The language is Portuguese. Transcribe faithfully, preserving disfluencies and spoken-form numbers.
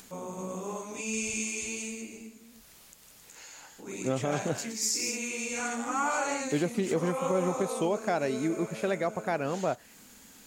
For me, we try to see our heart. Eu já fui, eu já fui pra João Pessoa, cara, e o que eu achei legal pra caramba